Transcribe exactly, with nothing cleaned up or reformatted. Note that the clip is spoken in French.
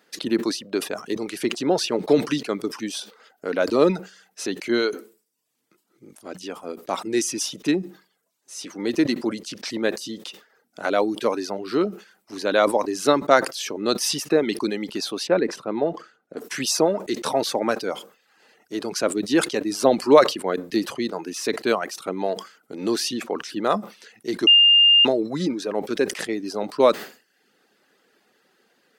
ce qu'il est possible de faire. Et donc, effectivement, si on complique un peu plus euh, la donne, c'est que, on va dire, euh, par nécessité, si vous mettez des politiques climatiques à la hauteur des enjeux, vous allez avoir des impacts sur notre système économique et social extrêmement euh, puissants et transformateurs. Et donc, ça veut dire qu'il y a des emplois qui vont être détruits dans des secteurs extrêmement nocifs pour le climat, et que, oui, nous allons peut-être créer des emplois